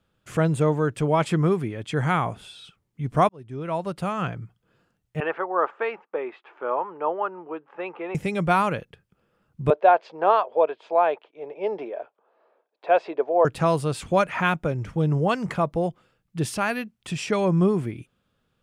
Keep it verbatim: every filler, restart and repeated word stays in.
friends over to watch a movie at your house. You probably do it all the time. And if it were a faith-based film, no one would think anything about it. But that's not what it's like in India. Tessie DeVore tells us what happened when one couple decided to show a movie.